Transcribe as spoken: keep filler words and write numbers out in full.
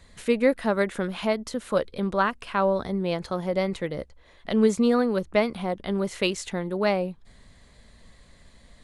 figure covered from head to foot in black cowl and mantle had entered it, and was kneeling with bent head and with face turned away.